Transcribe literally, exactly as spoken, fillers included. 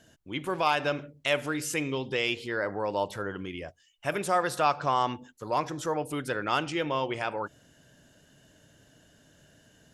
We provide them every single day here at World Alternative Media. heavens harvest dot com for long-term storable foods that are non G M O. We have organic